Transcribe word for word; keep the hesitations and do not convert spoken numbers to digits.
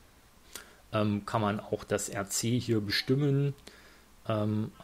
ähm, kann man auch das R C hier bestimmen. Ähm,